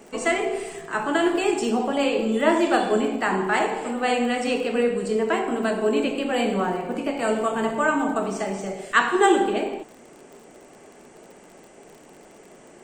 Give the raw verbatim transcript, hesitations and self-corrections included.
বিচাৰি আপোনালোকে যিসকলে ইংৰাজী বা গণিত টান পায়, কোনোবা ইংৰাজী একেবাৰে বুজি নাপায়, কোনোবা গণিত একেবাৰে নোৱাৰে, গতিকে তেওঁলোকৰ কাৰণে পৰামৰ্শ বিচাৰিছে। আপোনালোকে